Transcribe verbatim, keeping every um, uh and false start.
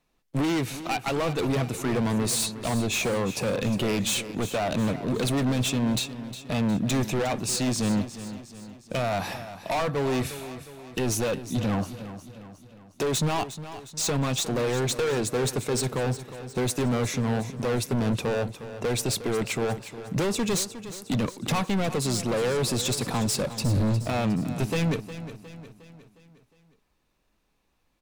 we've, I, I love that we have the freedom on this on this show to engage with that, and as we've mentioned and do throughout the season, uh, our belief is that, you know, there's not so much layers. There is. There's the physical, there's the emotional, there's the mental, there's the spiritual. Those are just, you know, talking about those as layers is just a concept. Mm-hmm. Um, the thing that